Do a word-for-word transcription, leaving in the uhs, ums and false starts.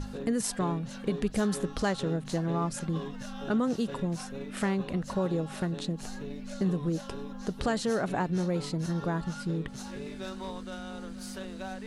In the strong, it becomes the pleasure of generosity. Among equals, frank and cordial friendship. In the weak, the pleasure of admiration and gratitude.